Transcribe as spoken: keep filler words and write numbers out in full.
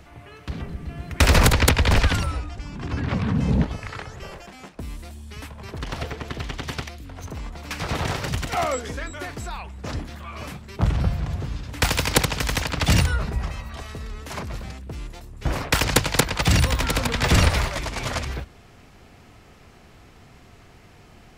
Semtex out!